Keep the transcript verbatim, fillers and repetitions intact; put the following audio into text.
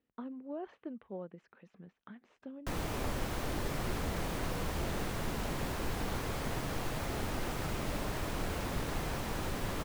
I'm worse than poor this Christmas. I'm so...